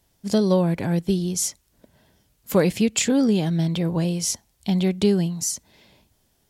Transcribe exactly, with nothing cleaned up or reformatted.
of the Lord are these. For if you truly amend your ways and your doings,